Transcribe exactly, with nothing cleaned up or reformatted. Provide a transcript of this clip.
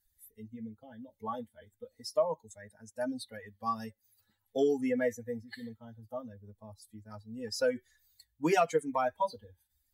in humankind, not blind faith, but historical faith, as demonstrated by all the amazing things that humankind has done over the past few thousand years. So we are driven by a positive.